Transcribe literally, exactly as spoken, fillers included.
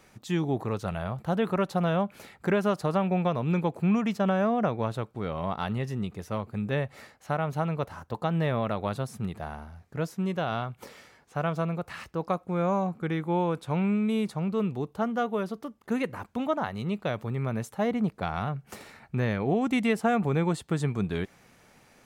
지우고 그러잖아요. 다들 그렇잖아요. 그래서 저장 공간 없는 거 국룰이잖아요 라고 하셨고요. 안혜진님께서 근데 사람 사는 거 다 똑같네요 라고 하셨습니다. 그렇습니다. 사람 사는 거 다 똑같고요. 그리고 정리 정돈 못한다고 해서 또 그게 나쁜 건 아니니까요. 본인만의 스타일이니까. 네, 오오디디에 사연 보내고 싶으신 분들